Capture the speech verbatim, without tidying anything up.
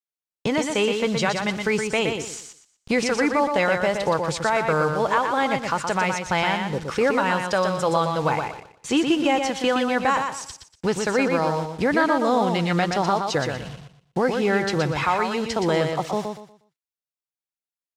In a safe and judgment-free space, your cerebral therapist or prescriber will outline a customized plan with clear milestones along the way, so you can get to feeling your best. With Cerebral, you're not alone in your mental health journey. We're here to empower you to live a full